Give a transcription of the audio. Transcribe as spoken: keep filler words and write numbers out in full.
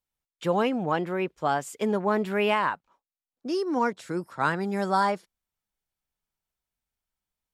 Join Wondery Plus in the Wondery app. Need more true crime in your life?